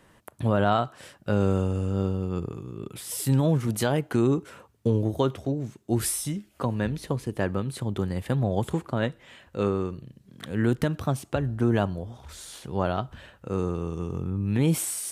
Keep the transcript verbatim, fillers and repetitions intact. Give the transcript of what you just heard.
Voilà. Euh, sinon, je vous dirais que on retrouve aussi quand même sur cet album, sur Donne F M, on retrouve quand même euh, le thème principal de l'amour. Voilà. Euh, mais